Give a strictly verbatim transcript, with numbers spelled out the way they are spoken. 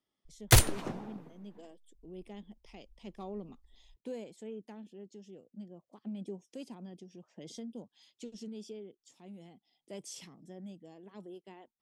是很危险，因为你的那个桅杆很太太高了嘛。对，所以当时就是有那个画面就非常的就是很生动，就是那些船员在抢着那个拉桅杆，